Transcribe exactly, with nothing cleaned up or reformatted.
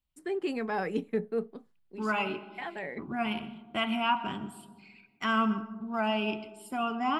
thinking about you. We should be Right, together. right. That happens. Um, right. So that